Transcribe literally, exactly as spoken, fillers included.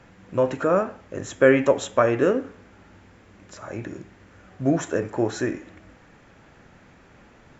Nautica and Sperry Top Spider, Spider, Boost and Kose.